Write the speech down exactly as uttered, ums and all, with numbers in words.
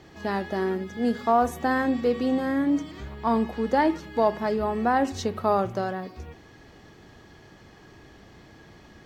کردند. می‌خواستند ببینند آن کودک با پیامبر چه کار دارد.